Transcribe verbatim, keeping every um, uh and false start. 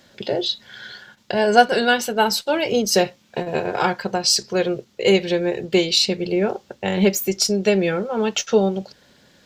olabilir. Zaten üniversiteden sonra iyice arkadaşlıkların evrimi değişebiliyor. Yani hepsi için demiyorum ama çoğunluk